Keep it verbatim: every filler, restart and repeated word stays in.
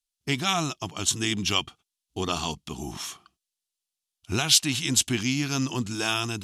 Egal ob als Nebenjob oder Hauptberuf. Lass dich inspirieren und lerne